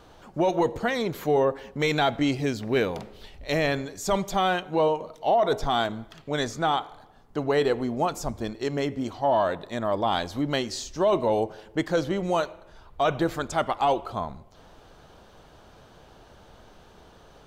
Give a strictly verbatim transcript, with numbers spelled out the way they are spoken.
What we're praying for may not be his will. And sometimes, well, all the time, when it's not the way that we want something, it may be hard in our lives. We may struggle because we want a different type of outcome.